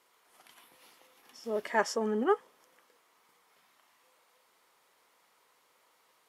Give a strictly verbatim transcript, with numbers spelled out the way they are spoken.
This little castle in the middle.